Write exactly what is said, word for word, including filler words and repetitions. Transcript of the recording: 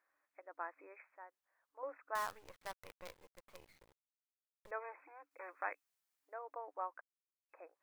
And Abazia's son most gladly accepted their invitation. No received a right noble welcome came.